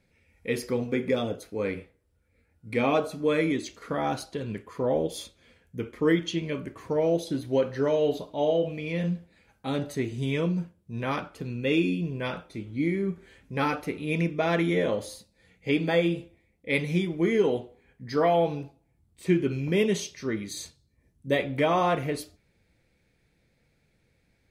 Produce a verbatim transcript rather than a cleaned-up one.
It's going to be God's way. God's way is Christ and the cross. The preaching of the cross is what draws all men unto Him, not to me, not to you, not to anybody else. He may and He will draw them to the ministries that God has